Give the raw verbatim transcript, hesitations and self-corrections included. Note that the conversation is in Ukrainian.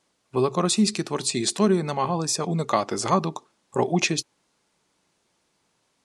Великоросійські творці історії намагалися уникати згадок про участь